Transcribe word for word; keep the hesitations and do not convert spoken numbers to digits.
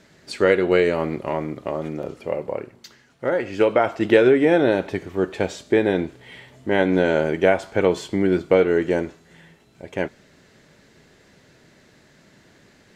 It's right away on, on, on the throttle body. Alright, she's all back together again, and I took her for a test spin, and man, the, the gas pedal's smooth as butter again. I can't